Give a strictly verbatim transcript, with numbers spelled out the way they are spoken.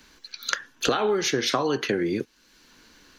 Flowers are solitary